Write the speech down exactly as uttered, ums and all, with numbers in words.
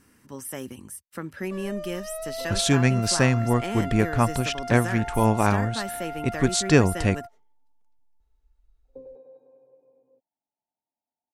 Savings from premium gifts to show assuming the same work would be accomplished every twelve hours, it would still take